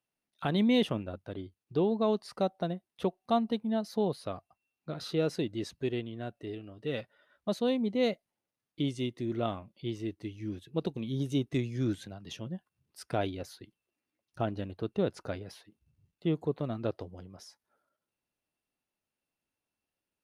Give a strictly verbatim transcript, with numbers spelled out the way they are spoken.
アニメーションだったり、動画を使ったね、直感的な操作がしやすいディスプレイになっているので、まあ、そういう意味で easy to learn, easy to use、まあ、特に easy to use なんでしょうね。使いやすい。患者にとっては使いやすいということなんだと思います。